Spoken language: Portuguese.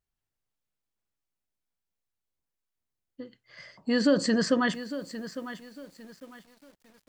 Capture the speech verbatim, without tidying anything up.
E os outros ainda são mais, e os outros ainda são mais, e os outros ainda são mais.